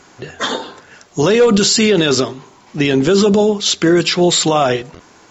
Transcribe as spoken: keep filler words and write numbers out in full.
Laodiceanism, the invisible spiritual slide.